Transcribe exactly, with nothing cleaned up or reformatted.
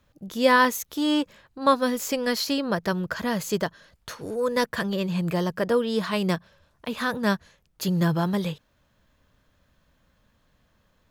ꯒ꯭ꯌꯥꯁꯀꯤ ꯃꯃꯜꯁꯤꯡ ꯑꯁꯤ ꯃꯇꯝ ꯈꯔ ꯑꯁꯤꯗ ꯊꯨꯅ ꯈꯪꯍꯦꯟ ꯍꯦꯟꯒꯠꯂꯛꯀꯗꯧꯔꯤ ꯍꯥꯏꯅ ꯑꯩꯍꯥꯛꯅ ꯆꯤꯡꯅꯕ ꯑꯃ ꯂꯩ ꯫